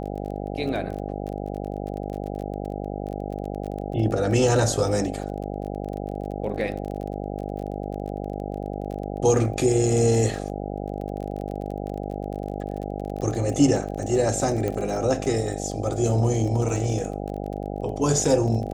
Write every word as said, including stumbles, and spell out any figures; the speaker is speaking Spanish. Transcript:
¿Quién gana? Y para mí gana Sudamérica. ¿Por qué? Porque... Porque me tira, me tira la sangre, pero la verdad es que es un partido muy, muy reñido. O puede ser un,